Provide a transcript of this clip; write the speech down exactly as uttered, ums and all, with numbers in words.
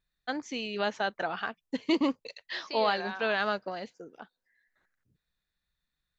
si vas a trabajar Sí, o algún ¿verdad? programa como estos, va.